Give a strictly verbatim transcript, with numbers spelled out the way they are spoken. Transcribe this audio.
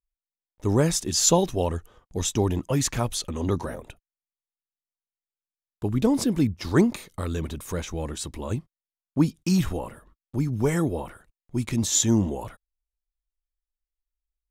The rest is salt water or stored in ice caps and underground. But we don't simply drink our limited freshwater supply. We eat water, we wear water, we consume water.